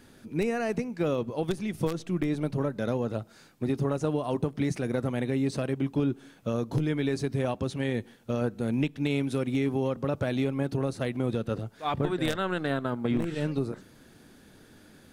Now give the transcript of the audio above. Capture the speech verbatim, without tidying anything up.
नहीं यार, I think obviously first two days में थोड़ा डरा हुआ था, मुझे थोड़ा सा वो आउट ऑफ प्लेस लग रहा था। मैंने कहा ये सारे बिल्कुल uh, घुले मिले से थे आपस में, निक uh, नेम्स और ये वो, और बड़ा पहली और मैं थोड़ा साइड में हो जाता था। आपको भी दिया ना हमने नया नाम भाई? नहीं, रहने दो सर।